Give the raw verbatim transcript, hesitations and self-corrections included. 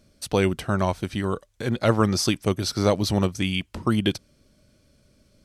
display would turn off if you were ever in the sleep focus, because that was one of the pre